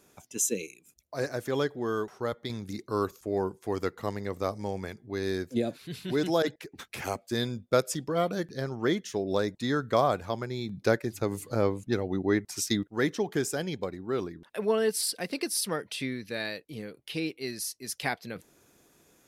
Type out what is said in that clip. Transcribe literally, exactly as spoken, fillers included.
to save. I, I feel like we're prepping the earth for for the coming of that moment with yep. with like Captain Betsy Braddock and Rachel. Like, dear God, how many decades have have you know we waited to see Rachel kiss anybody, really? Well, it's I think it's smart too that you know Kate is is captain of